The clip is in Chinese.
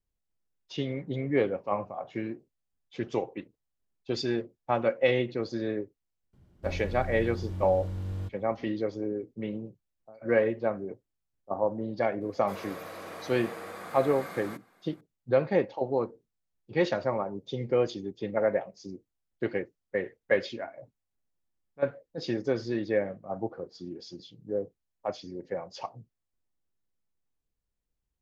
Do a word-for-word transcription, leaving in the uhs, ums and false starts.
听音乐的方法去去作弊，就是它的 A 就是选项 A 就是哆，选项 B 就是咪、re 这样子，然后咪这样一路上去，所以它就可以听，人可以透过，你可以想象嘛，你听歌其实听大概两次就可以背背起来了。那那其实这是一件蛮不可思议的事情，因为它其实非常长。